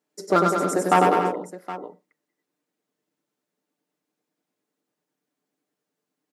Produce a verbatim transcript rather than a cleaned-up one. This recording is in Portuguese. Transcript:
planos que você falou. Você falou.